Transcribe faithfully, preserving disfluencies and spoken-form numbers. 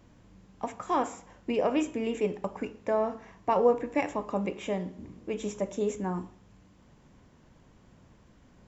of course we always believe in acquittal but were prepared for conviction which is the case now